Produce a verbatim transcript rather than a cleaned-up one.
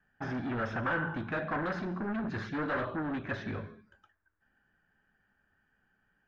i la semàntica com la sincronització de la comunicació.